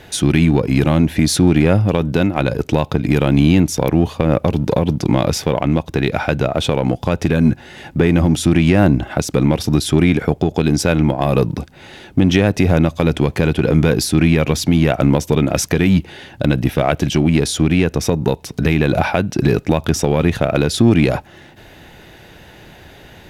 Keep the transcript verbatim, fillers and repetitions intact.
سوري وإيران في سوريا ردا على إطلاق الإيرانيين صاروخ أرض أرض ما أسفر عن مقتل أحد عشر مقاتلا بينهم سوريان حسب المرصد السوري لحقوق الإنسان المعارض. من جهتها نقلت وكالة الأنباء السورية الرسمية عن مصدر عسكري أن الدفاعات الجوية السورية تصدت ليلة الأحد لإطلاق صواريخ على سوريا